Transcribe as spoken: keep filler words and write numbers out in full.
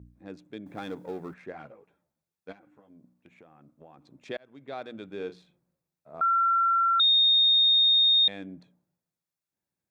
has been kind of overshadowed. That from Deshaun Watson. Chad, we got into this, uh, and